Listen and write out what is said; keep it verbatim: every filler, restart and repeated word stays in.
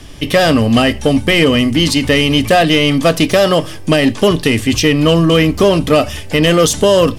Mike Pompeo è in visita in Italia e in Vaticano, ma il pontefice non lo incontra. E nello sport,